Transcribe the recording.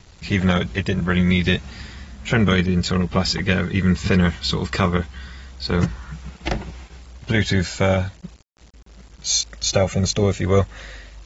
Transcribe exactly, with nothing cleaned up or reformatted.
even though it didn't really need it. Trimmed away the internal plastic to get an even thinner sort of cover. So Bluetooth uh, stealth install, if you will.